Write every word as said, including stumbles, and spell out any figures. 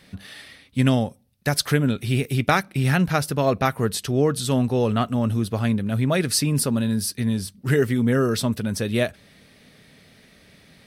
You know, that's criminal. He he back he hand passed the ball backwards towards his own goal, not knowing who's behind him. Now he might have seen someone in his in his rear view mirror or something and said, "Yeah."